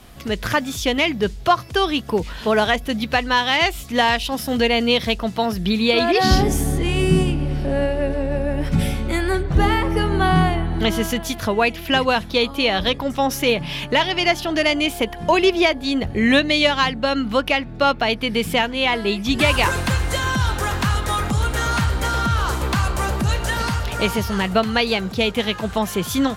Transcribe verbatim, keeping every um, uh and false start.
traditionnel de Porto Rico. Pour le reste du palmarès, la chanson de l'année récompense Billie Eilish. Et c'est ce titre White Flower qui a été récompensé. La révélation de l'année, c'est Olivia Dean. Le meilleur album vocal pop a été décerné à Lady Gaga. Et c'est son album Mayhem qui a été récompensé. Sinon,